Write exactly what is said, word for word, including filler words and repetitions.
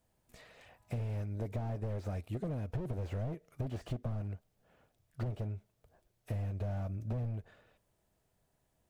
And the guy there's like, you're going to pay for this, right? They just keep on drinking. And um, then